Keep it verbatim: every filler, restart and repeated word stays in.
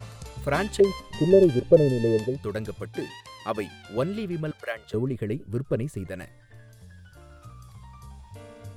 Franchise சில்லறை விற்பனை நிலையங்கள் தொடங்கப்பட்டு அவை ஒன்லி விமல் பிராண்ட் ஜவுளிகளை விற்பனை செய்தன.